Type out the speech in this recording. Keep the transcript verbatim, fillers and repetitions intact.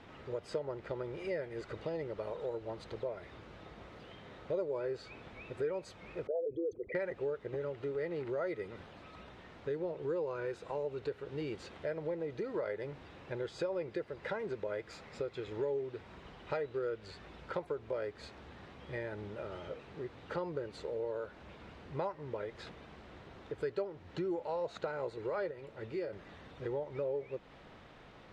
what someone coming in is complaining about or wants to buy. Otherwise, if they don't, if all they do is mechanic work and they don't do any writing, they won't realize all the different needs. And when they do writing and they're selling different kinds of bikes, such as road, hybrids, comfort bikes, and uh, recumbents or mountain bikes, if they don't do all styles of riding, again, they won't know what